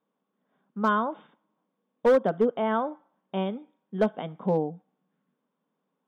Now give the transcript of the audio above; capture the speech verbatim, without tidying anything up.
Miles O W L and Love and Co